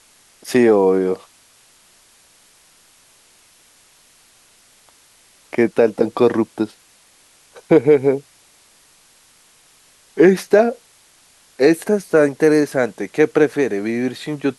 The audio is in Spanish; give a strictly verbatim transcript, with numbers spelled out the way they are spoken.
Sí, obvio. ¿Qué tal tan corruptos? Esta, esta está interesante. ¿Qué prefiere? ¿Vivir sin YouTube?